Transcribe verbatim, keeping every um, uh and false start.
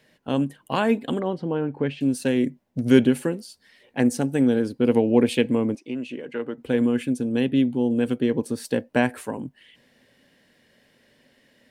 Um, I I'm going to answer my own question and say the difference, and something that is a bit of a watershed moment in G I. Joburg Play Motions, and maybe we'll never be able to step back from,